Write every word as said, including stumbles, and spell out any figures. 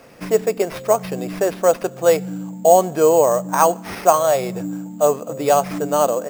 specific instruction. He says for us to play on dehors, outside of the ostinato.